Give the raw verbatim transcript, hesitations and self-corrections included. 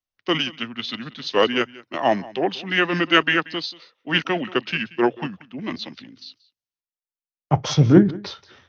lite hur det ser ut i Sverige med antal som lever med diabetes och vilka olika typer av sjukdomen som finns. Absolut.